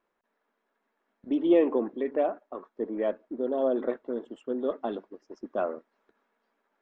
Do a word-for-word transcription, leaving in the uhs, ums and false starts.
Vivía en completa austeridad y donaba el resto de su sueldo a los necesitados.